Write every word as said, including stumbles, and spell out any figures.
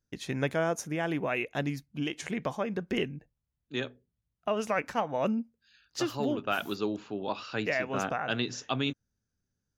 They go out to the alleyway and he's literally behind a bin. Yep. I was like, come on. The whole walk. of that was awful. I hated that. Yeah, it was that. bad. And it's, I mean,